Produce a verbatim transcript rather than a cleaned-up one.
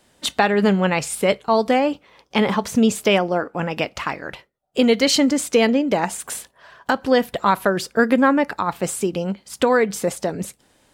much better than when I sit all day, and it helps me stay alert when I get tired. In addition to standing desks, Uplift offers ergonomic office seating, storage systems,